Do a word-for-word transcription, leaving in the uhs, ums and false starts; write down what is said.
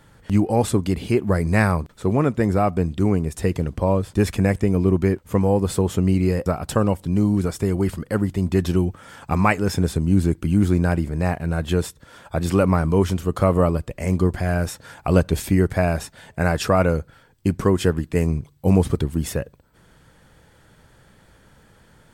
You also get hit right now. So one of the things I've been doing is taking a pause, disconnecting a little bit from all the social media. I turn off the news. I stay away from everything digital. I might listen to some music, but usually not even that. And I just, I just let my emotions recover. I let the anger pass. I let the fear pass. And I try to approach everything almost with a reset.